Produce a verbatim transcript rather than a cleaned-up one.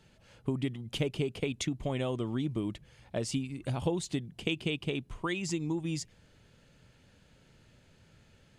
who did K K K two point oh, the reboot, as he hosted K K K praising movies